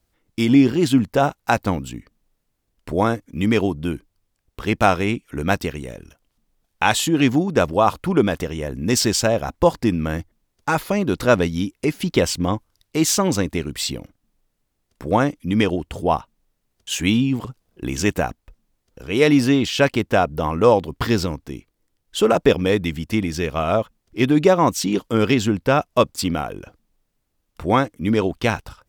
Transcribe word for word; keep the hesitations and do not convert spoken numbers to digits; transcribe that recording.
et les résultats attendus. Point numéro deux. Préparer le matériel. Assurez-vous d'avoir tout le matériel nécessaire à portée de main afin de travailler efficacement et sans interruption. Point numéro trois. Suivre les étapes. Réalisez chaque étape dans l'ordre présenté. Cela permet d'éviter les erreurs et de garantir un résultat optimal. Point numéro quatre.